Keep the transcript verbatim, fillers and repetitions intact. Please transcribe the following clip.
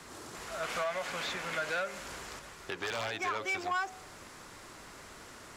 Apparemment faut suivre madame. Et Bella, aidez-la. Regardez-moi.